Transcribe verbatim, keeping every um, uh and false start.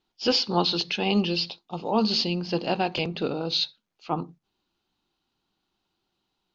This was the strangest of all the things that ever came to Earth from